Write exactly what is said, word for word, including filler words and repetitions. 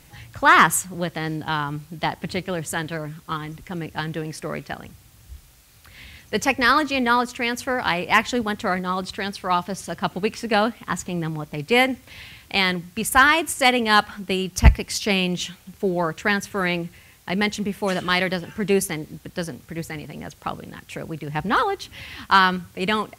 class within um, that particular center on, coming, on doing storytelling. The technology and knowledge transfer, I actually went to our knowledge transfer office a couple weeks ago asking them what they did. And besides setting up the tech exchange for transferring, I mentioned before that MITRE doesn't produce, any, doesn't produce anything. That's probably not true. We do have knowledge. Um, they don't